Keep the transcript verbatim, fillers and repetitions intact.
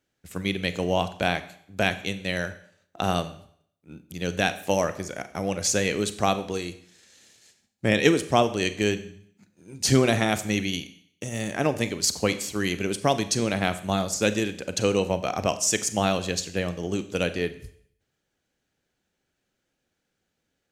for me to make a walk back back in there, um, you know, that far, because I, I want to say it was probably, man, it was probably a good two and a half, maybe. Eh, I don't think it was quite three, but it was probably two and a half miles. So I did a total of about, about six miles yesterday on the loop that I did.